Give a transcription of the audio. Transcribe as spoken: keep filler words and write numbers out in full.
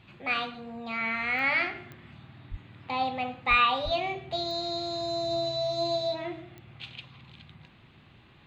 Mainnya Diamond Painting.